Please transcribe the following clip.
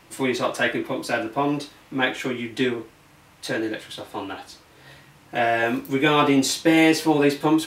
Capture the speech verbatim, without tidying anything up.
before you start taking pumps out of the pond, make sure you do turn the electrics off on that. Um, regarding spares for all these pumps,